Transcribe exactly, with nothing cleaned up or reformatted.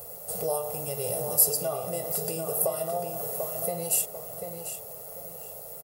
blocking it in. This is not meant to be the final finish.